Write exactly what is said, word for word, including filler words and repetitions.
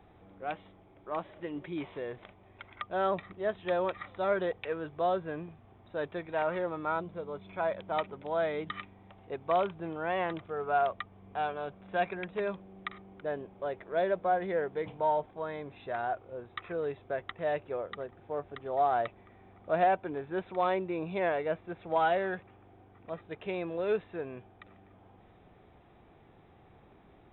Rust, rust in pieces. Well, yesterday I went to start it, it was buzzing, so I took it out here. My mom said, let's try it without the blade. It buzzed and ran for about, I don't know, a second or two. Then, like, right up out of here, a big ball flame shot. It was truly spectacular. It was like the fourth of July. What happened is this winding here, I guess this wire must have came loose and